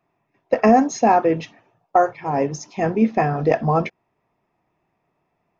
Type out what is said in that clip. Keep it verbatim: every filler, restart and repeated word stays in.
The Anne Savage archives can be found at Montreal.